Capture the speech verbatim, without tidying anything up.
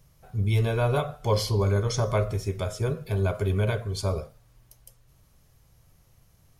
viene dada por su valerosa participación en la Primera Cruzada.